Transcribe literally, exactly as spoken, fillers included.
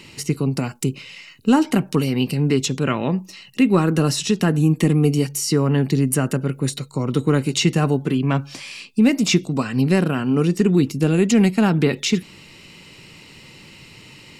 questi contratti. L'altra polemica invece però riguarda la società di intermediazione utilizzata per questo accordo, quella che citavo prima. I medici cubani verranno retribuiti dalla regione Calabria circa